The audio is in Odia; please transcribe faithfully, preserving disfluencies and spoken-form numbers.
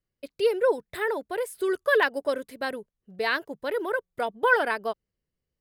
ଏଟିଏମ୍‌ର ଉଠାଣ ଉପରେ ଶୁଳ୍କ ଲାଗୁ କରୁଥିବାରୁ ବ୍ୟାଙ୍କ ଉପରେ ମୋର ପ୍ରବଳ ରାଗ।